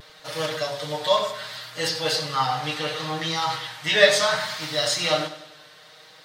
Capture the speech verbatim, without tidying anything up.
el automotor es pues una microeconomía diversa y de así al